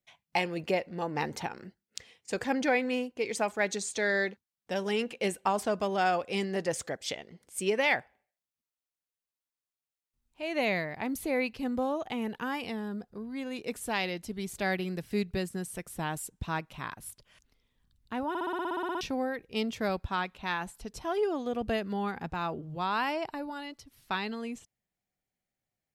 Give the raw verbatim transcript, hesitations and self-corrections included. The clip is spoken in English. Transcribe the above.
and we get momentum. So come join me, get yourself registered. The link is also below in the description. See you there. Hey there, I'm Sari Kimball, and I am really excited to be starting the Food Business Success podcast. I want a short intro podcast to tell you a little bit more about why I wanted to finally